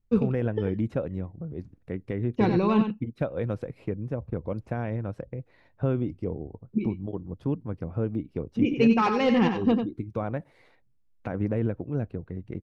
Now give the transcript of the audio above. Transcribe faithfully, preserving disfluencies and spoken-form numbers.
không nên là người đi chợ nhiều, bởi vì cái cái cái Chuẩn việc luôn. đi chợ ấy nó sẽ khiến cho kiểu con trai ấy nó sẽ hơi bị kiểu tụt bị mồm một chút, và kiểu hơi bị kiểu chi bị tiết. tính toán lên hả? Ừ, bị tính toán đấy. Tại vì đây là cũng là kiểu cái cái